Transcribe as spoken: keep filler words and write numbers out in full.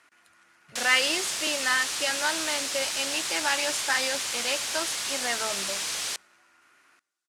Raíz fina que anualmente emite varios tallos erectos y redondos.